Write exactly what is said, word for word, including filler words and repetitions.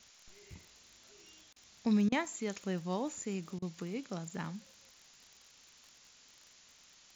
у меня светлые волосы и голубые глаза